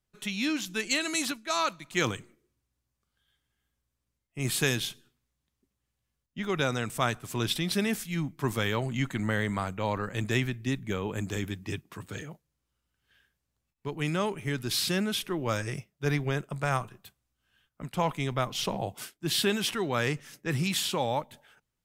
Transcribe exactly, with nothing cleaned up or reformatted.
to use the enemies of God to kill him. He says, you go down there and fight the Philistines, and if you prevail, you can marry my daughter. And David did go, and David did prevail. But we note here the sinister way that he went about it. I'm talking about Saul. The sinister way that he sought